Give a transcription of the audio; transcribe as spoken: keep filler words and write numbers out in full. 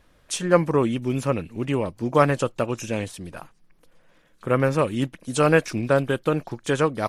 칠 년부로 이 문서는 우리와 무관해졌다고 주장했습니다. 그러면서 이, 이전에 중단됐던 국제적